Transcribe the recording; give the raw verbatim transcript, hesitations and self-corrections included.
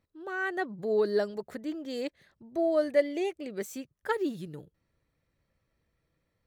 ꯃꯥꯅ ꯕꯣꯜ ꯂꯪꯕ ꯈꯨꯗꯤꯡꯒꯤ ꯕꯣꯜꯗ ꯂꯦꯛꯂꯤꯕꯁꯤ ꯀꯔꯤꯒꯤꯅꯣ?